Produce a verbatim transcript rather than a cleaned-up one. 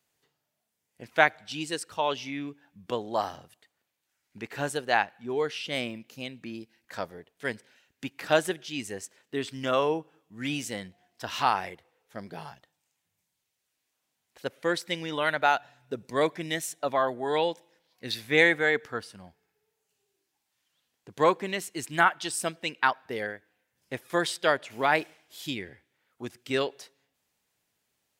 In fact, Jesus calls you beloved. Because of that, your shame can be covered. Friends, because of Jesus, there's no reason to hide from God. The first thing we learn about the brokenness of our world is very, very personal. The brokenness is not just something out there. It first starts right here with guilt